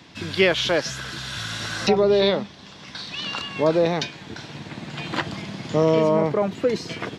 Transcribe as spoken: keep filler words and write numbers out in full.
G six. See what they have. What they have? Uh, it's from fish.